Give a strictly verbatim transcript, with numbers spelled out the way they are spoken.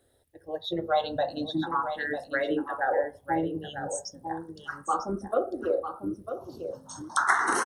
a collection of writing by ancient authors, writing about writing about what's happening. Welcome to both of you. Welcome to both of you.